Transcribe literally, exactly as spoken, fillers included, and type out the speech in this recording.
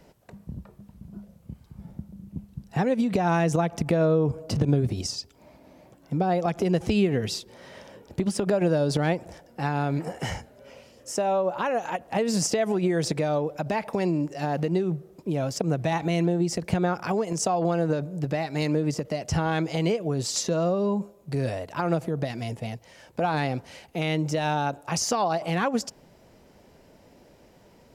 How many of you guys like to go to the movies? Anybody like to in the theaters? People still go to those, right? Um, so I, I, I was several years ago, uh, back when uh, the new, you know, some of the Batman movies had come out. I went and saw one of the, the Batman movies at that time, and it was so good. I don't know if you're a Batman fan, but I am. And uh, I saw it, and I was